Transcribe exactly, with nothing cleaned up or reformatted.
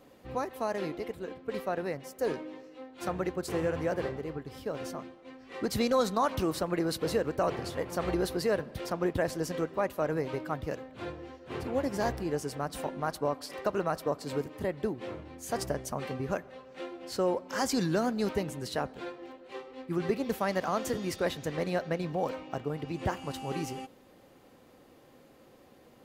quite far away. You take it pretty far away and still somebody puts their ear on the other and they're able to hear the sound. Which we know is not true if somebody whispers here without this, right? Somebody whispers here and somebody tries to listen to it quite far away, they can't hear it. So what exactly does this match matchbox, a couple of matchboxes with a thread do, such that sound can be heard? So as you learn new things in this chapter, you will begin to find that answering these questions and many, many more are going to be that much more easier.